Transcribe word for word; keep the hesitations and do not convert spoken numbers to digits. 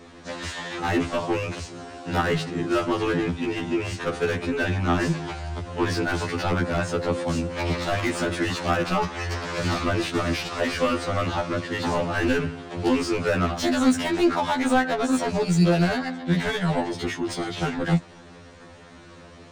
einfach und leicht, sag mal so, in, in, die, in die Köpfe der Kinder hinein. Und die sind einfach total begeistert davon. Und dann geht es natürlich weiter. Dann hat man nicht nur ein Streichholz, sondern hat natürlich auch einen Bunsenbrenner. Ich hätte sonst Campingkocher gesagt, aber es ist ein Bunsenbrenner. Den kenne ich auch noch aus der Schulzeit.